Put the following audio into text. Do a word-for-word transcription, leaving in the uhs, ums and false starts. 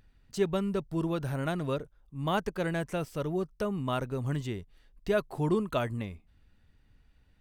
ढाचेबंद पूर्वधारणांवर मात करण्याचा सर्वोत्तम मार्ग म्हणजे त्या खोडून काढणे.